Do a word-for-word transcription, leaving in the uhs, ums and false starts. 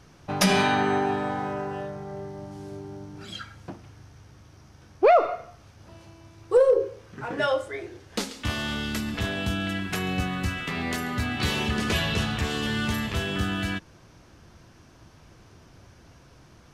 Woo! Woo! I'm no free.